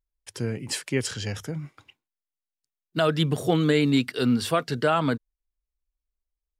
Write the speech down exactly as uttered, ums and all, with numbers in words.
heeft uh, iets verkeerds gezegd, hè? Nou, die begon, meen ik, een zwarte dame